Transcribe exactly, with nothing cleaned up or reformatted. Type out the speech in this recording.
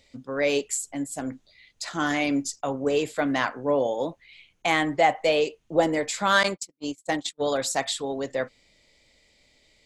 breaks and some time away from that role, and that they, when they're trying to be sensual or sexual with their